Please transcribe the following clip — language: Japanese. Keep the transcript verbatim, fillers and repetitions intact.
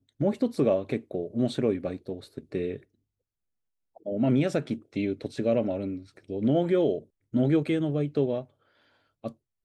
もう一つが結構面白いバイトをしてて、あのまあ、宮崎っていう土地柄もあるんですけど、農業、農業系のバイトがあっ